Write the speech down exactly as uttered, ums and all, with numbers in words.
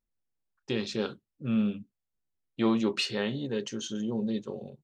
电线，嗯，有有便宜的，就是用那种